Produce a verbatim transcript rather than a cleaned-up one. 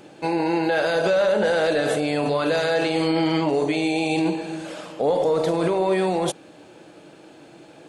إن أبانا لفي ضلال مبين اقتلوا يوسف